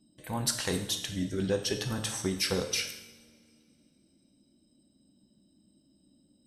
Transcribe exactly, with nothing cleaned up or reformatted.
It once claimed to be the legitimate Free Church.